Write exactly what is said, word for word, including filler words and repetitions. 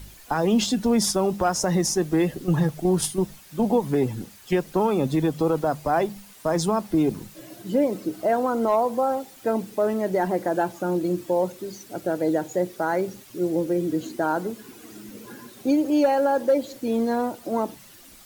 a instituição passa a receber um recurso do governo. Tia Tonha, diretora da P A I, faz um apelo. Gente, é uma nova campanha de arrecadação de impostos através da Cefaz, do governo do estado, e, e ela destina uma